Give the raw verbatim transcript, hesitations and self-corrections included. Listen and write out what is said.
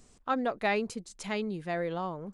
I'm not going to detain you very long.